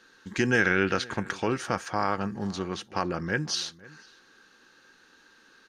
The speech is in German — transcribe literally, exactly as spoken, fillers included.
generell das Kontrollverfahren unseres Parlaments